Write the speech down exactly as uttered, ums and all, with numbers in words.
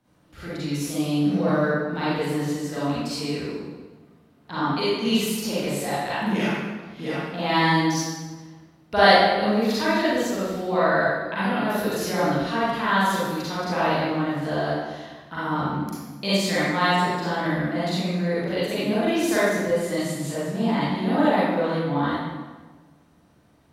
producing, or my business is going to um, at least take a step back. Yeah, yeah. And, but when we've talked about this before, I don't know if it was here on the podcast or if we talked about it in one of the um, Instagram lives we've done or mentoring group, but it's like nobody starts a business and says, man, you know what I really want?